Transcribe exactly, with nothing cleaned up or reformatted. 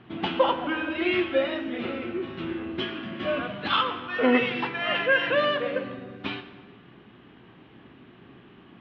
Don't believe in me. Don't believe in me.